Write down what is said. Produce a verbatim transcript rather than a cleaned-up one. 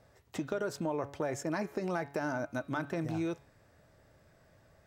to go to a smaller place. Anything like that, Mountain View? Yeah.